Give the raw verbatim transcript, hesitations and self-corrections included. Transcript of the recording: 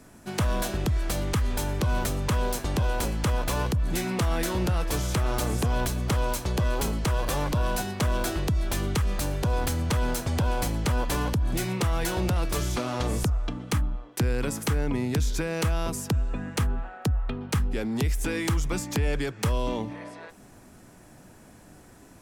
Nie mają na to szans. Nie mają na to szans. Teraz chcemy jeszcze raz. Ja nie chcę już bez ciebie, bo